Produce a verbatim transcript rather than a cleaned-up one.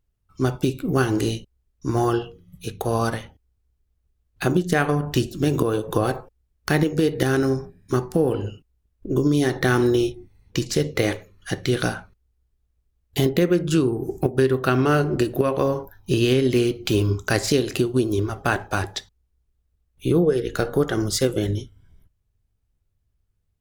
ma pig wanggi mol i kore. Abicako tic me goyo got kadi bed dano mapol gumia tam ni ticce tek atika. Entebe Jur obedo kama gigwoko iye lee tim kacel ki winyi mapat pat. Yoweri Kaguta Museveni